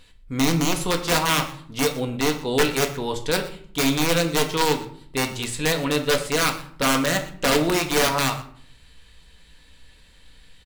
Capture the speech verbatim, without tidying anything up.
में नहीं सोचा हा जे उंदे कोल एह् टोस्टर केइयें रंगें च होग ते जिसलै उ'नें दस्सेआ तां मैं टऊ होई गेआ हा।